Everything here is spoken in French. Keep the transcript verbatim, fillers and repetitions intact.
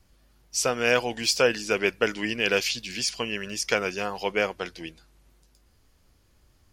Sa mère, Augusta Elizabeth Baldwin, est la fille du vice-premier ministre canadien Robert Baldwin.